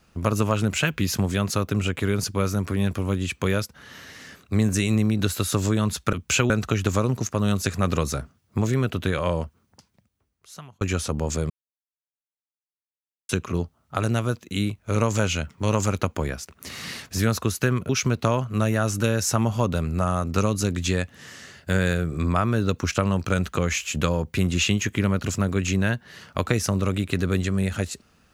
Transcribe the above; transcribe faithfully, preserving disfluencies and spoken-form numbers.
bardzo ważny przepis mówiący o tym, że kierujący pojazdem powinien prowadzić pojazd między innymi dostosowując prędkość do warunków panujących na drodze. Mówimy tutaj o samochodzie osobowym, cyklu, ale nawet i rowerze, bo rower to pojazd. W związku z tym ułóżmy to na jazdę samochodem na drodze, gdzie y, mamy dopuszczalną prędkość do pięćdziesiąt kilometrów na godzinę. Okej, są drogi, kiedy będziemy jechać